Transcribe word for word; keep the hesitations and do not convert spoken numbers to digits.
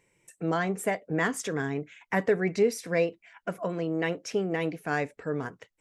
Mindset Mastermind at the reduced rate of only nineteen ninety-five per month.